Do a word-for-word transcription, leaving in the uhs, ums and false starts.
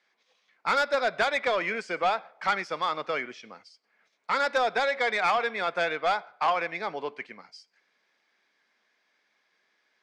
あなたが誰かを許せば、神様はあなたを許します。あなたは誰かに憐れみを与えれば、憐れみが戻ってきます。